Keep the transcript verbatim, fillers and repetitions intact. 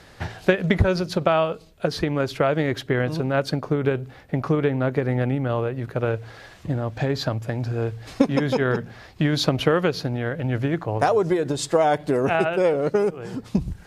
Because it's about a seamless driving experience, mm-hmm. and that's included, including not getting an email that you've got to, you know, pay something to use your use some service in your in your vehicle. That would be a distractor right uh, there.